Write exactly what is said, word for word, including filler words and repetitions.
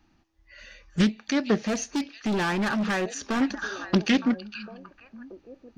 Wiebke befestigt die Leine am Halsband und geht mit